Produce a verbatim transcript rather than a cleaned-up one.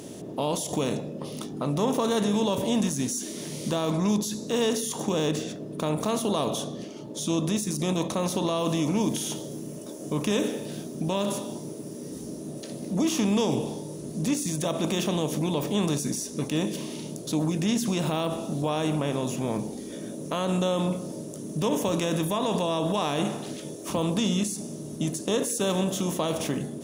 or square. And don't forget the rule of indices, that root a squared can cancel out. So this is going to cancel out the roots. Okay? But we should know this is the application of rule of indices. Okay? So with this we have y minus one. And um, don't forget the value of our y from this, it's eight seven two five three.